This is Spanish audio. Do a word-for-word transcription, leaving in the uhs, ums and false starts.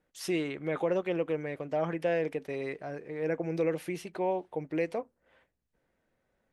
Sí, me acuerdo que lo que me contabas ahorita del que te a- era como un dolor físico completo.